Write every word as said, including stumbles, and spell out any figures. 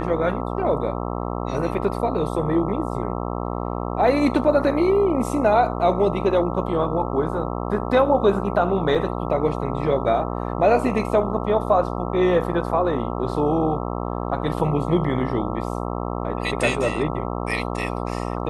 jogar, a gente joga. Mas é feito eu te falei, eu sou meio ruinzinho. Aí tu pode até me ensinar alguma dica de algum campeão, alguma coisa. Tem alguma coisa que tá no meta que tu tá gostando de jogar. Mas assim, tem que ser algum campeão fácil, porque é feito eu te falei, eu sou aquele famoso nubinho no jogo, isso. Aí tu tem que ajudar direitinho. Eu entendo.